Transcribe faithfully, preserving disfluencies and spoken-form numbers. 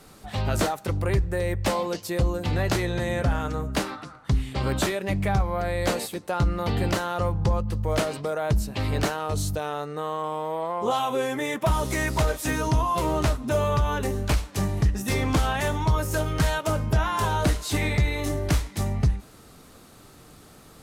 А завтра прийде і полетіли недільний ранок, вечірня кава і ось світанок, і на роботу пора збиратися, і наостанок лови мій палки поцілунок долі, здіймаємося небо далечінь.